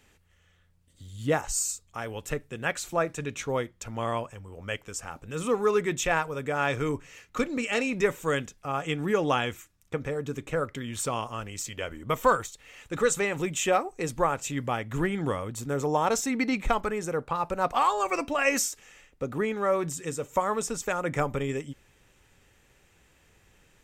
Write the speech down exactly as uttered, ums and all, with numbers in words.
Yes, I will take the next flight to Detroit tomorrow and we will make this happen. This was a really good chat with a guy who couldn't be any different uh, in real life compared to the character you saw on E C W. But first, the Chris Van Vliet Show is brought to you by Green Roads, and there's a lot of C B D companies that are popping up all over the place, but Green Roads is a pharmacist-founded company that you